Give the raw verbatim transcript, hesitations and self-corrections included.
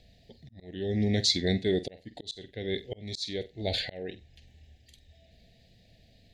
murió en un accidente de tráfico cerca de Onisiat-Lahari.